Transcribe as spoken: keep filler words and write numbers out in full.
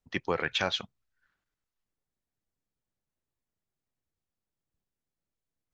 tipo de rechazo.